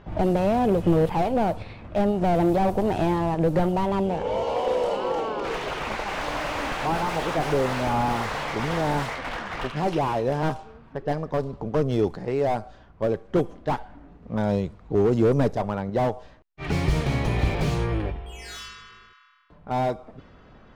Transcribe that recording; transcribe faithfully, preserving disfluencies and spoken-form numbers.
Em bé được mười tháng rồi, em về làm dâu của mẹ được gần ba năm rồi. Đó là một cái chặng đường cũng, cũng khá dài đó ha. Chắc chắn nó có, cũng có nhiều cái gọi là trục trặc của giữa mẹ chồng và nàng dâu. À,